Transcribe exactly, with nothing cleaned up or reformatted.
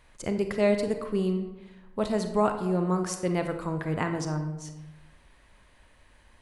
and declare to the queen what has brought you amongst the never-conquered Amazons.